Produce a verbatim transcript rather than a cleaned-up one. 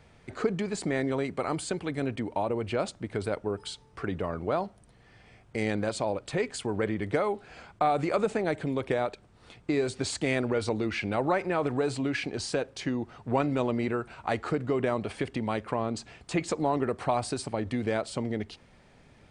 I could do this manually, but I'm simply going to do auto adjust because that works pretty darn well. And that's all it takes. We're ready to go. Uh, the other thing I can look at is the scan resolution. Now right now the resolution is set to one millimeter. I could go down to fifty microns. It takes it longer to process if I do that, so I'm going to